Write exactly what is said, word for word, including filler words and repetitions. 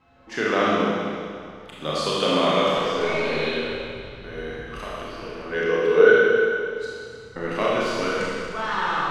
שלנו לעשות את המהלך הזה ב-אחת עשרה, אני לא טועה, ב-אחת עשרה